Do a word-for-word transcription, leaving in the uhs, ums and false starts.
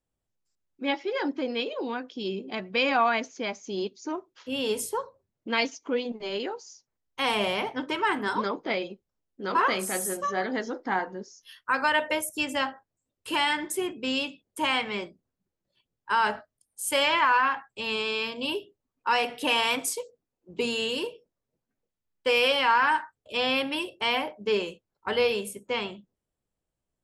Minha filha, não tem nenhum aqui. É B O S S Y. Isso? Na Screen Nails. É, não tem mais não? Não tem. Não Passa. tem, tá dizendo zero resultados. Agora pesquisa Can't Be Tamed. Uh, C A N Olha, Can't Be T A M E D. Olha aí, se tem.